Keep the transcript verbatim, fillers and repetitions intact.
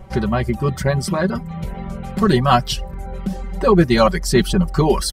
Could it make a good translator? Pretty much. There'll be the odd exception, of course.